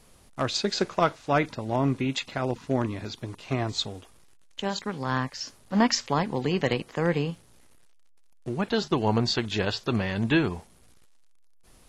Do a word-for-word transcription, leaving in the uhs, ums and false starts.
Our six o'clock flight to Long Beach, California has been canceled. Just relax. The next flight will leave at eight thirty. What does the woman suggest the man do?